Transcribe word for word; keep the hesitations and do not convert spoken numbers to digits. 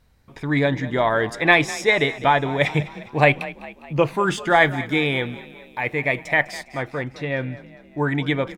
three hundred yards. And I said it, by the way, like the first drive of the game, I think I text my friend Tim, we're going to give up